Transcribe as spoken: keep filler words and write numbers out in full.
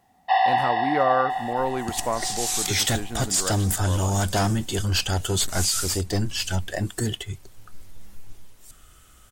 Die Stadt Potsdam verlor damit ihren Status als Residenzstadt endgültig.